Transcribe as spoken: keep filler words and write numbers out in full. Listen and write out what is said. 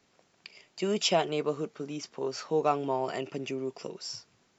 Joo Chiat Neighbourhood Police Post Hougang Mall and Penjuru Close